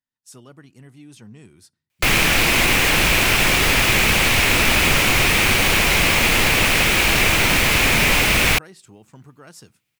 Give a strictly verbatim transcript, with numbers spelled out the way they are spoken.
Celebrity interviews or news. Price Tool from Progressive.